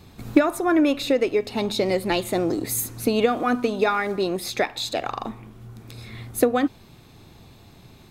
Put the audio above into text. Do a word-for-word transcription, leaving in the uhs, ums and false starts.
You also want to make sure that your tension is nice and loose, so you don't want the yarn being stretched at all. So once